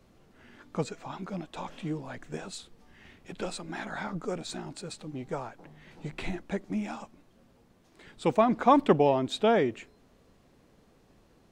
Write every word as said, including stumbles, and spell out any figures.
Because if I'm going to talk to you like this, it doesn't matter how good a sound system you got. You can't pick me up. So if I'm comfortable on stage,